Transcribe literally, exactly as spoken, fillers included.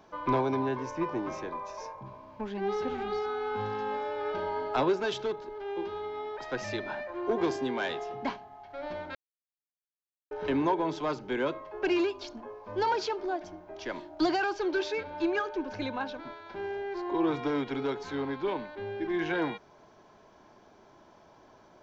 Но вы на меня действительно не сердитесь? Уже не сержусь. А вы, значит, тут... Спасибо. Угол снимаете? Да. И много он с вас берет? Прилично. Но мы чем платим? Чем? Благородством души и мелким подхалимажем. Скоро сдают редакционный дом и приезжаем